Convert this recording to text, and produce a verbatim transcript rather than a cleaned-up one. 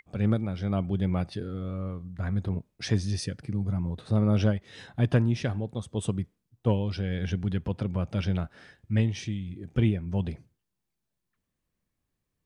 priemerná žena bude mať, dajme tomu, šesťdesiat kilogramov. To znamená, že aj, aj tá nižšia hmotnosť spôsobí to, že, že bude potrebovať tá žena menší príjem vody.